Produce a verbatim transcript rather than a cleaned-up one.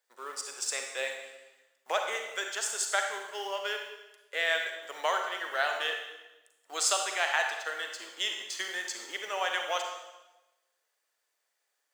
Bruins did the same thing. But it, the, just the spectacle of it and the marketing around it was something I had to turn into, e- tune into, even though I didn't watch